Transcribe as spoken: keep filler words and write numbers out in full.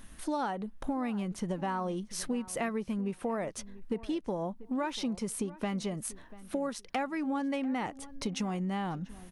Flood, pouring into the valley, sweeps everything before it. The people, rushing to seek vengeance, forced everyone they met to join them.